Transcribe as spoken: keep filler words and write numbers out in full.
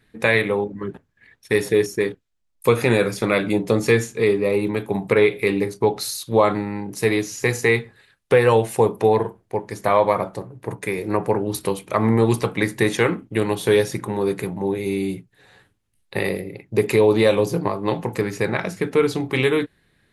Tylo Woman. Sí, sí, sí. Fue generacional. Y entonces eh, de ahí me compré el Xbox One Series S, pero fue por porque estaba barato, ¿no? Porque no por gustos. A mí me gusta PlayStation. Yo no soy así como de que muy eh, de que odia a los demás, ¿no? Porque dicen, ah, es que tú eres un pilero